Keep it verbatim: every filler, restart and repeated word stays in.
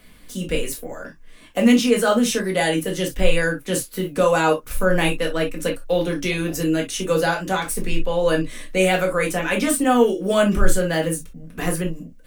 he pays for. And then she has other sugar daddies that just pay her just to go out for a night that, like, it's, like, older dudes and, like, she goes out and talks to people and they have a great time. I just know one person that has has been